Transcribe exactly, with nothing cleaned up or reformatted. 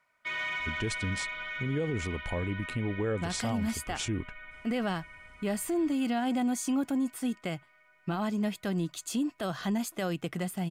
The distance when the others of the party became aware of the sound of the pursuit. では、休んでいる間の仕事について、周りの人にきちんと話しておいてください。